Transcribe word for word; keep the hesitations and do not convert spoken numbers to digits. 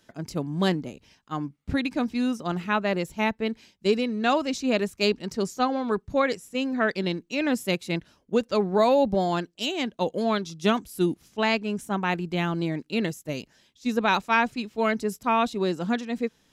until Monday. I'm pretty confused on how that has happened. They didn't know that she had escaped until someone reported seeing her in an intersection with a robe on and an orange jumpsuit, flagging somebody down near an interstate. She's about five feet four inches tall. She weighs one hundred fifty